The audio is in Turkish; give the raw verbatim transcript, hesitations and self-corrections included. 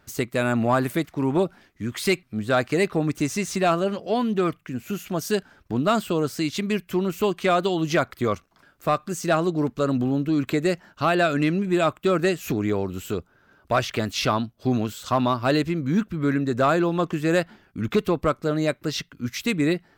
Desteklenen muhalefet grubu Yüksek Müzakere Komitesi silahların on dört gün susması bundan sonrası için bir turnusol kağıdı olacak diyor. Farklı silahlı grupların bulunduğu ülkede hala önemli bir aktör de Suriye ordusu. Başkent Şam, Humus, Hama, Halep'in büyük bir bölümde dahil olmak üzere ülke topraklarının yaklaşık üçte biri